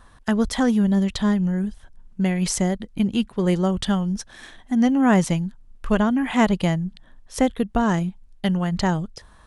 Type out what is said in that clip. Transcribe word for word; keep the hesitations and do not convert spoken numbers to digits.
"I will tell you another time, Ruth," Mary said in equally low tones, and then rising, put on her hat again, said good-bye, and went out.